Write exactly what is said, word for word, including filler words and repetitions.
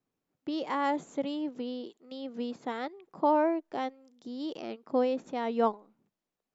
B R Sreenivasan Khor Ean Ghee and Koeh Sia Yong